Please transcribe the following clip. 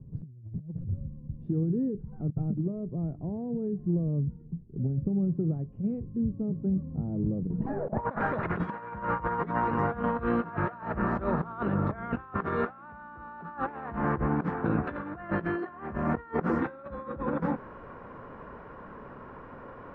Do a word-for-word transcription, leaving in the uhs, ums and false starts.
Sure did. I, I love, I always love when someone says I can't do something, I love it.